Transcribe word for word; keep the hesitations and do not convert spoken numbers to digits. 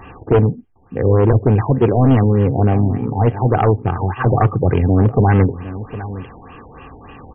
لكن لحد الآن يعني أنا عايز حاجة أوسع، حاجة أكبر. يعني ممكن أعمل